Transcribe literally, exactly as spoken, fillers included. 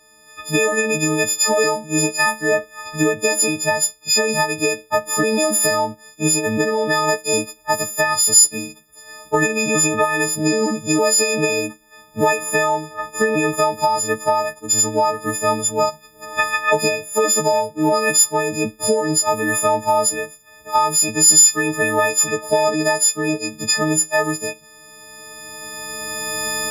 You are going to do this tutorial really accurate. Do a Get Speed test to show you how to get a premium film using a minimal amount of ink at the fastest speed. We're going to be using Ryona's new U S A-made white film, premium film positive product, which is a waterproof film as well. Okay, first of all, we want to explain the importance of your film positive. Obviously, this is screen printing, right? So the quality of that screen, it determines everything.